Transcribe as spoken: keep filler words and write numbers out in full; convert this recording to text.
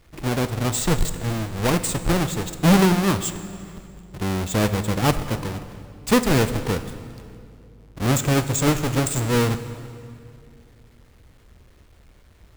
nadat racist en white supremacist Elon Musk, die zelf uit Zuid-Afrika komt, Twitter heeft gekort. Musk heeft de social justice warrior